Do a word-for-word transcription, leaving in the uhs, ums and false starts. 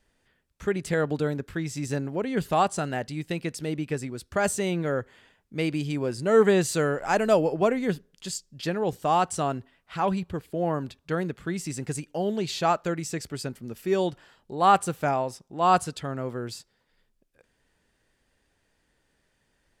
pretty terrible during the preseason. What are your thoughts on that? Do you think it's maybe because he was pressing, or maybe he was nervous, or I don't know. What are your just general thoughts on how he performed during the preseason? Because he only shot thirty-six percent from the field, lots of fouls, lots of turnovers.